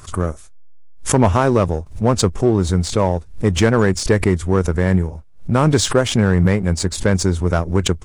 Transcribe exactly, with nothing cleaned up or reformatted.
growth. From a high level, once a pool is installed, it generates decades worth of annual, non-discretionary maintenance expenses without which a